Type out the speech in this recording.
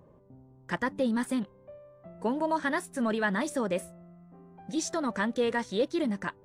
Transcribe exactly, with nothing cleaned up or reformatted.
語っていません。今後も話すつもりはないそうです。義士との関係が冷え切る中、